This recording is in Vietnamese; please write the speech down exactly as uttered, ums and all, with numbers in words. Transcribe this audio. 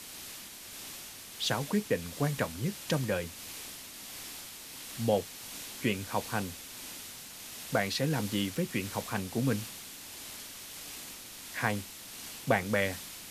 Sáu quyết định quan trọng nhất trong đời. Một. Chuyện học hành. Bạn sẽ làm gì với chuyện học hành của mình? Hai. Bạn bè.